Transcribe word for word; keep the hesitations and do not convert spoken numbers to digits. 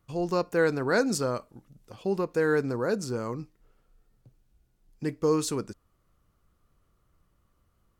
hold up there in the red zone, hold up there in the red zone. Nick Bosa with the